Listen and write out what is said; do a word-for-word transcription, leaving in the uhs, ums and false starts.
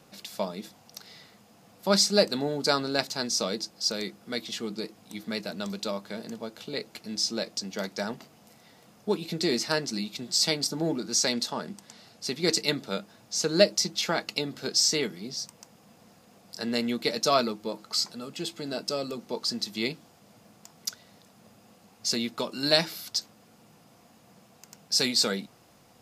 F five. If I select them all down the left hand side, so making sure that you've made that number darker, and if I click and select and drag down, what you can do is handily, you can change them all at the same time. So if you go to input, selected track input series, and then you'll get a dialog box, and I'll just bring that dialog box into view. So you've got left, so you, sorry,